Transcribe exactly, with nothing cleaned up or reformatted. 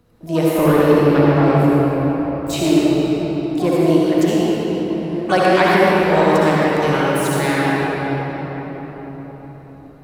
the authority in my life to give me a date. Like, I hear people all the time complain on Instagram